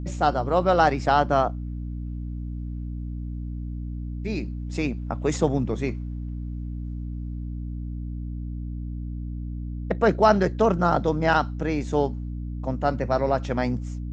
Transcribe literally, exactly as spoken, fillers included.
è stata proprio la risata. Sì, sì, a questo punto sì. E poi quando è tornato mi ha preso con tante parolacce, ma in